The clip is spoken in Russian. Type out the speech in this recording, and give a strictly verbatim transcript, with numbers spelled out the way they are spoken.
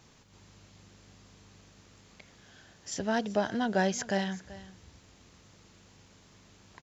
свадьба ногайская